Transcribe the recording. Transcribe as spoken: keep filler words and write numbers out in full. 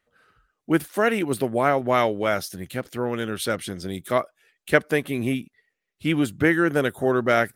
With Freddie, it was the wild, wild west, and he kept throwing interceptions, and he caught, kept thinking he he was bigger than a quarterback